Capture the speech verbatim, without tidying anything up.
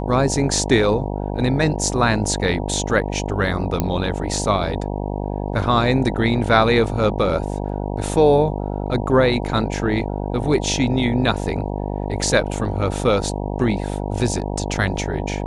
Rising still, an immense landscape stretched around them on every side. Behind the green valley of her birth, before a grey country of which she knew nothing, except from her first brief visit to Trantridge.